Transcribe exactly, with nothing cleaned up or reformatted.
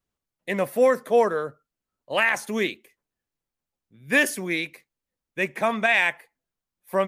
in the fourth quarter last week. This week, they come back from